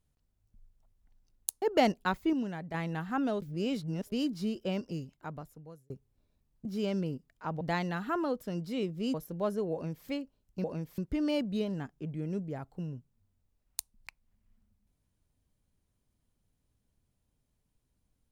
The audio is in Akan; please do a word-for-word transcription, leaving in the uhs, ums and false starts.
Eben afimuna Dinah Hamilton V G M A abasiboze G M A abo Dinah Hamilton G V abasiboze wo mfe wo mfime bie na aduonu biako mu.